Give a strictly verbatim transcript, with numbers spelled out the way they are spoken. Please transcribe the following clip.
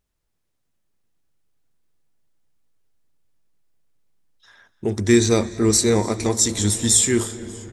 Donc déjà, l'océan Atlantique, je suis sûr